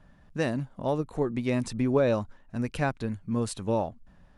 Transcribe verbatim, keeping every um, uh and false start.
Then all the court began to bewail, and the captain most of all.